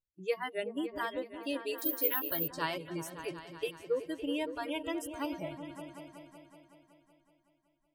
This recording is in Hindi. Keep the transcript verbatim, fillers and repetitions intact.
यह रन्नी तालुक के वेचूचिरा पंचायत में स्थित एक लोकप्रिय पर्यटन स्थल है।